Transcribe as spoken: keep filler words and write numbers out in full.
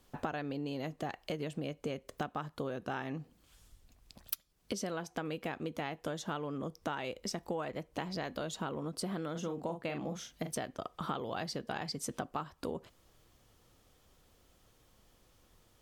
paremmin niin, että, että jos miettii, että tapahtuu jotain sellaista, mikä, mitä et olisi halunnut tai sä koet, että sä et olisi halunnut, sehän on sun kokemus, että sä et haluaisi jotain ja sitten se tapahtuu.